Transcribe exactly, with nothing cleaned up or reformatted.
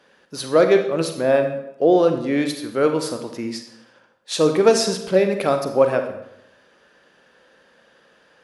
This rugged, honest man, all unused to verbal subtleties, shall give us his plain account of what happened.